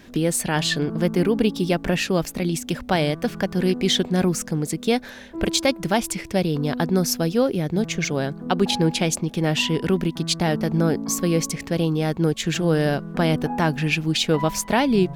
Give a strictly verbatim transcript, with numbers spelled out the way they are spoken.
пи эс Russian. В этой рубрике я прошу австралийских поэтов, которые пишут на русском языке, прочитать два стихотворения, одно свое и одно чужое. Обычно участники нашей рубрики читают одно свое стихотворение и одно чужое поэта, также живущего в Австралии.